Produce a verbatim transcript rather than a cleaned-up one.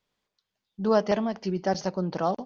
Dur a terme activitats de control